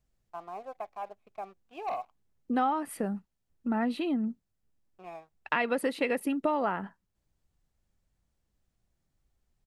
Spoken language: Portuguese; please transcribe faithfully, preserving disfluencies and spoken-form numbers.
A mais atacada fica pior. Nossa, imagino. É. Aí você chega a se empolar.